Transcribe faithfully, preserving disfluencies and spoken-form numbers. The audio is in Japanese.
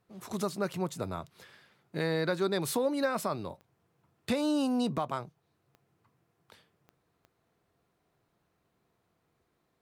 複雑な気持ちだな。えー、ラジオネームソーミナーさんの店員にババン。